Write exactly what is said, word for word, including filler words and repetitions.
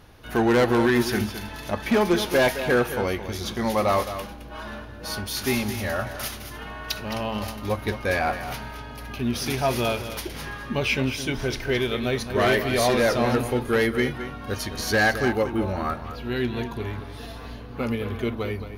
for whatever reason. Now peel this back carefully because it's going to let out some steam here. Oh, look at that. Can you see how the mushroom soup has created a nice gravy? Right, you all see that wonderful gravy? That's exactly what we want. It's very liquidy, but I mean in a good way.